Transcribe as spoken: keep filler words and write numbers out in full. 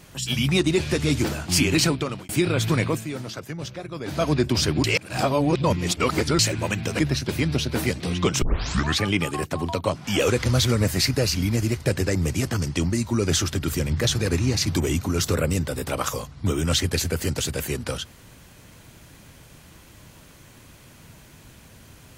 Línea Directa te ayuda. Si eres autónomo y cierras tu negocio, nos hacemos cargo del pago de tu seguro. No me toques, es el momento de setecientos setecientos. Consultas en línea directa punto com. Y ahora que más lo necesitas, Línea Directa te da inmediatamente un vehículo de sustitución en caso de avería si tu vehículo es tu herramienta de trabajo. nueve uno siete, setecientos, setecientos.